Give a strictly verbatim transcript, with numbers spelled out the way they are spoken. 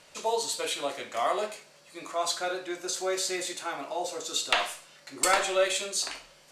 Vegetables, especially like a garlic, you can cross-cut it, do it this way, saves you time on all sorts of stuff. Congratulations,